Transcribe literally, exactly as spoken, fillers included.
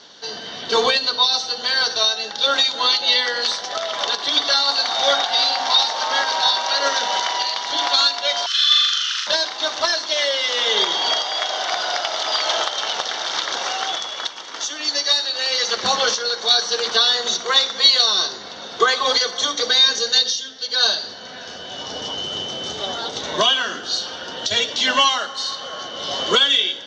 to win the Boston Marathon in thirty-one years. The two thousand fourteen Boston Marathon winner and two-time Dick Steph Czapleski. Shooting the gun today is the publisher of the Quad City Times, Greg Bion. Greg will give two commands and then shoot the gun. Runners, take your marks. Ready.